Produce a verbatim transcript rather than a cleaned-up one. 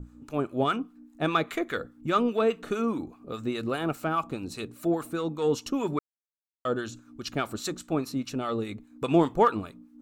point one. And my kicker, Younghoe Koo of the Atlanta Falcons, hit four field goals, two of which were starters, which count for six points each in our league. But more importantly,